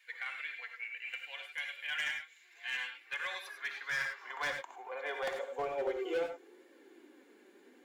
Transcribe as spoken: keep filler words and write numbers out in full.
the country, like in, in the forest kind of area, and the roads which were we were, we were going over here.